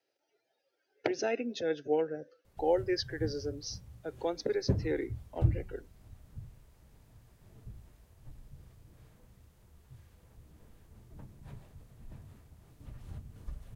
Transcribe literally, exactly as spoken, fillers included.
Presiding Judge Walrath called these criticisms a conspiracy theory on record.